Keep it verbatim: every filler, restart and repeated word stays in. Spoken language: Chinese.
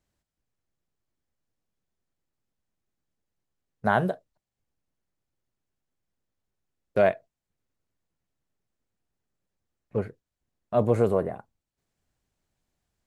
男的，对，不是，呃，不是作家，